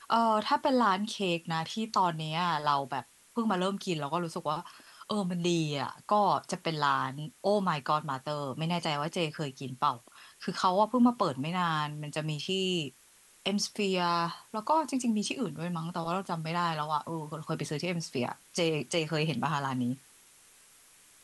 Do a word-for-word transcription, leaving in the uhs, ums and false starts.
เออถ้าเป็นร้านเค้กนะที่ตอนเนี้ยเราแบบเพิ่งมาเริ่มกินเราก็รู้สึกว่าเออมันดีอ่ะก็จะเป็นร้าน Oh My God Mother ไม่แน่ใจว่าเจเคยกินเปล่าคือเขาว่าเพิ่งมาเปิดไม่นานมันจะมีที่เอ็มสเฟียแล้วก็จริงๆมีที่อื่นด้วยมั้งแต่ว่าเราจำไม่ได้แล้วอ่ะเออเคยไปซื้อที่เอ็มสเฟียเจเจเคยเห็นป่ะคะร้านนี้